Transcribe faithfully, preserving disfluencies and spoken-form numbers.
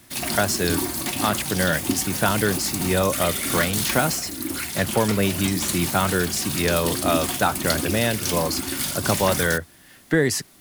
Impressive entrepreneur. He's the founder and C E O of Brain Trust, and formerly he's the founder and C E O of Doctor on Demand, as well as a couple other very